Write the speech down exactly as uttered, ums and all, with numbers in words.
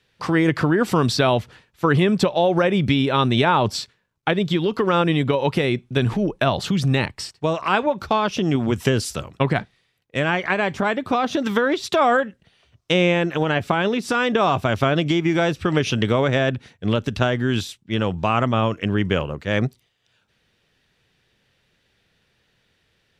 create a career for himself, for him to already be on the outs, I think you look around and you go, okay, then who else? Who's next? Well, I will caution you with this, though. Okay. And I and I tried to caution at the very start, and when I finally signed off, I finally gave you guys permission to go ahead and let the Tigers, you know, bottom out and rebuild, okay?